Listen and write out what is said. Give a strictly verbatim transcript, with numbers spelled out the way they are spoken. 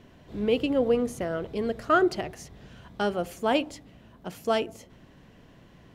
making a wing sound in the context of a flight, a flight